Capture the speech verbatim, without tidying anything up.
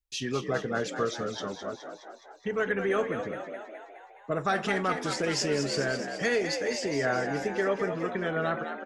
she looked like a nice person and so forth, people are going to be open to it. But if I came up to Stacey and said, hey, Stacey, uh, you think you're open to looking at an opportunity?